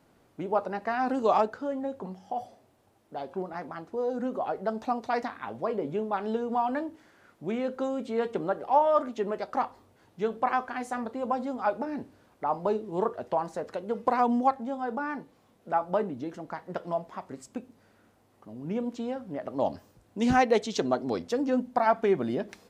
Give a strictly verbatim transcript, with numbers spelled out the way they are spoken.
วิวัฒนาการหรือก็เอาเคยนึกกับพ่อได้ครูนายบานเพื่อหรือก็เอาดังพลังไทยถ้าเอาไว้để dương bàn lư mòนั้นวิคือเจียจุดนั้นอ๋อจุดมันจะกรอบdươngปลากายซ้ำไปที่บ้านdươngเอาบ้านดำใบรถตอนเสร็จก็dươngปลาหมดdươngเอาบ้านดำใบหนียืดสงการดักนอม public speak ของเนียมเชียเนี่ยดักนอมนี่ให้ได้ชี้จุดนั้นหมดจังdươngปลาเปรี้ยว